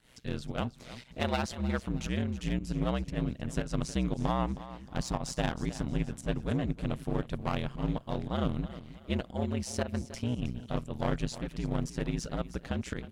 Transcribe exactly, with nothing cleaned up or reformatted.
as well. And last one here from June. June's in Wellington and says, I'm a single mom. I saw a stat recently that said women can afford to buy a home alone in only seventeen of the largest fifty-one cities of the country.